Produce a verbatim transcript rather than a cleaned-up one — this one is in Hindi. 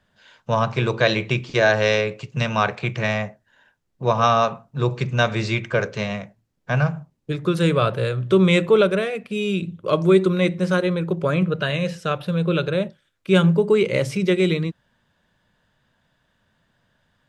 वहाँ की लोकेलिटी क्या है, कितने मार्केट हैं, वहाँ लोग कितना विजिट करते हैं, है ना। बिल्कुल सही बात है। तो मेरे को लग रहा है कि अब वही तुमने इतने सारे मेरे को पॉइंट बताए हैं, इस हिसाब से मेरे को लग रहा है कि हमको कोई ऐसी जगह लेनी